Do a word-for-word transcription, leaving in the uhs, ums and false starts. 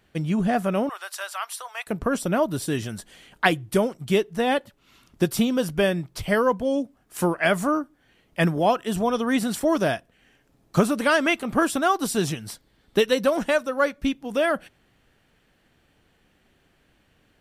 And you have an owner that says, I'm still making personnel decisions. I don't get that. The team has been terrible forever, and what is one of the reasons for that? Because of the guy making personnel decisions. They, they don't have the right people there.